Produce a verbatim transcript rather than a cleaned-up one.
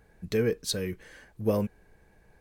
do it. So while